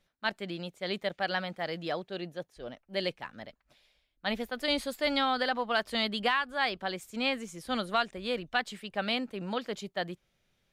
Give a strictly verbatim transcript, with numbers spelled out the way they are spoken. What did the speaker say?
Martedì inizia l'iter parlamentare di autorizzazione delle Camere. Manifestazioni in sostegno della popolazione di Gaza e i palestinesi si sono svolte ieri pacificamente in molte città di